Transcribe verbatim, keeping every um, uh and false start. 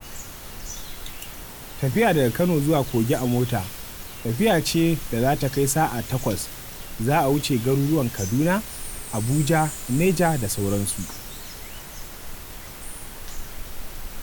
Tafiya daga Kano zuwa Kogi a mota tafiya ce da za ta kai sa'a takwas. Za a wuce garuruwan Kaduna, Abuja, Neja da sauransu.